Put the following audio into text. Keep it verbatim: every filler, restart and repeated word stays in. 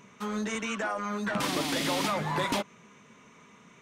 Diddy dum dum, but they gon' know, they gon'